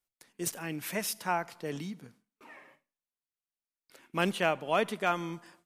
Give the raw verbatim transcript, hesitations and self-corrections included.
ist ein Festtag der Liebe. Mancher Bräutigam